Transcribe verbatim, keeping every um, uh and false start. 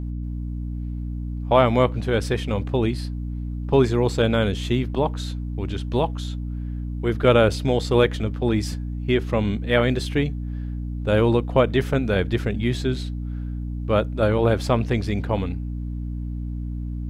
Hi and welcome to our session on pulleys. Pulleys are also known as sheave blocks or just blocks. We've got a small selection of pulleys here from our industry. They all look quite different, they have different uses, but they all have some things in common.